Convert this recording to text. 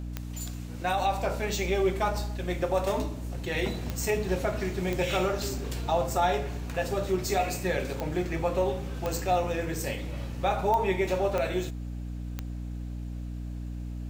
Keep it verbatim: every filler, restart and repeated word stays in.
Now after finishing here, we cut to make the bottom, okay? Send to the factory to make the colors outside. That's what you'll see upstairs, the completely bottle with color with everything. Back home, you get the bottle and use